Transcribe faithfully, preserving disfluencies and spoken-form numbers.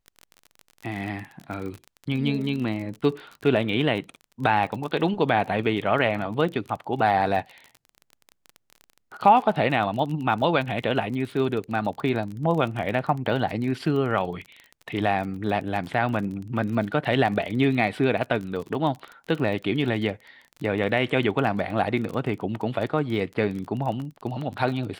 À, ừ, nhưng nhưng Ừm. nhưng mà tôi tôi lại nghĩ là bà cũng có cái đúng của bà, tại vì rõ ràng là với trường hợp của bà là khó có thể nào mà mối, mà mối quan hệ trở lại như xưa được, mà một khi là mối quan hệ đã không trở lại như xưa rồi thì làm làm làm sao mình mình mình có thể làm bạn như ngày xưa đã từng được, đúng không? Tức là kiểu như là giờ giờ giờ đây cho dù có làm bạn lại đi nữa thì cũng cũng phải có dè chừng, cũng không cũng không còn thân như hồi xưa.